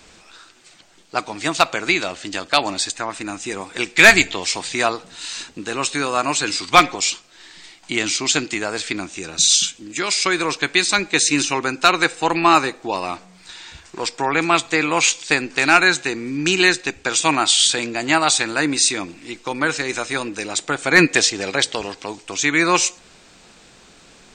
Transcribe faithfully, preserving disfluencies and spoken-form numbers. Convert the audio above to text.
la confianza perdida, al fin y al cabo, en el sistema financiero, el crédito social de los ciudadanos en sus bancos y en sus entidades financieras. Yo soy de los que piensan que sin solventar de forma adecuada los problemas de los centenares de miles de personas engañadas en la emisión y comercialización de las preferentes y del resto de los productos híbridos,